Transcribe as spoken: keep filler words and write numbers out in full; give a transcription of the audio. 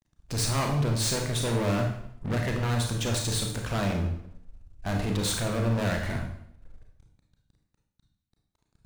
Disheartened and sick as they were, recognized the justice of the claim, and he discovered America.